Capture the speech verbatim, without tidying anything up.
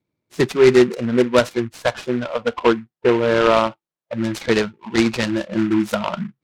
situated in the Midwestern section of the Cordillera Administrative Region in Luzon.